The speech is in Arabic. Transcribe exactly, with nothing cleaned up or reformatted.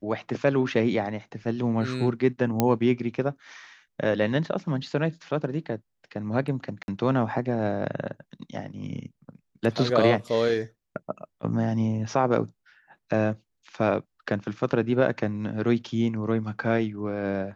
واحتفاله شهي يعني احتفاله مشهور امم جدا وهو بيجري كده. آه، لان انت اصلا مانشستر يونايتد في الفتره دي كانت كان مهاجم كان كانتونا وحاجه يعني لا حاجة تذكر اه يعني. قوية. ما يعني صعب قوي. آه، فكان في الفتره دي بقى كان روي كين وروي ماكاي و